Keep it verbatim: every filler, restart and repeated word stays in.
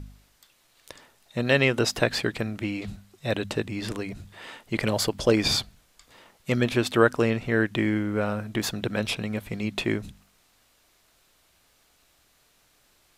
And any of this text here can be edited easily. You can also place images directly in here, do, uh, do some dimensioning if you need to.